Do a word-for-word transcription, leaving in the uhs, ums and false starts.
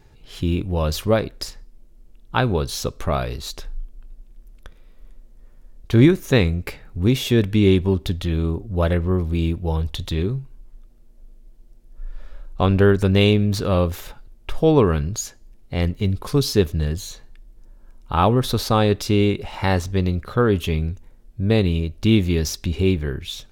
He was right. I was surprised. Do you think we should be able to do whatever we want to do? Under the names of tolerance and inclusiveness, our society has been encouraging many devious behaviors.